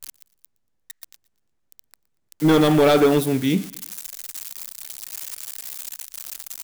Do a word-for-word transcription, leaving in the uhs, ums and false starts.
Meu namorado é um zumbi.